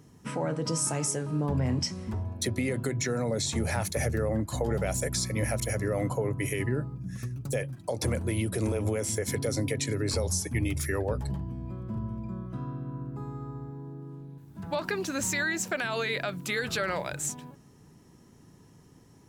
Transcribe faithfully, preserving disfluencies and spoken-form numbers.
for the decisive moment. To be a good journalist, you have to have your own code of ethics and you have to have your own code of behavior that ultimately you can live with if it doesn't get you the results that you need for your work. Welcome to the series finale of Dear Journalist.